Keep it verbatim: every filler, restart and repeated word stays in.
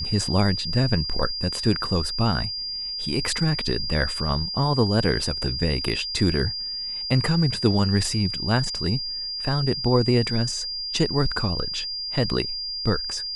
his large Davenport that stood close by, he extracted therefrom all the letters of the vaguish tutor, and coming to the one received lastly, found it bore the address Chitworth College, Headley, Berks.